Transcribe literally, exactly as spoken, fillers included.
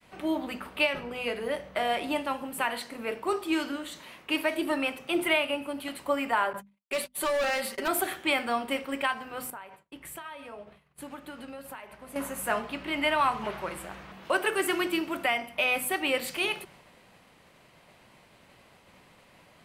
O público quer ler uh, e então começar a escrever conteúdos que efetivamente entreguem conteúdo de qualidade, que as pessoas não se arrependam de ter clicado no meu site e que saiam, sobretudo do meu site, com a sensação que aprenderam alguma coisa. Outra coisa muito importante é saberes quem é que